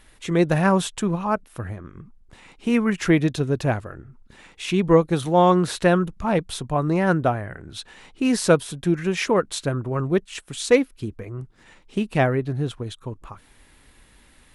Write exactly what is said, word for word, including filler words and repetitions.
She made the house too hot for him. He retreated to the tavern. She broke his long-stemmed pipes upon the andirons. He substituted a short-stemmed one, which, for safekeeping, he carried in his waistcoat pocket.